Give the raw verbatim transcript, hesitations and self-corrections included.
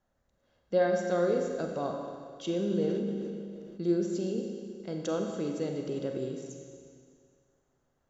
There are stories about Jim Lim, Liu Si, and John Fraser in the database.